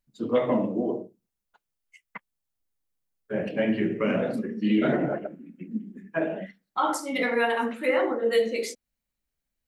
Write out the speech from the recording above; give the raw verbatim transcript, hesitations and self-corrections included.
So welcome on board. Thank you for that. Afternoon, everyone. I'm Priya, one of the fixed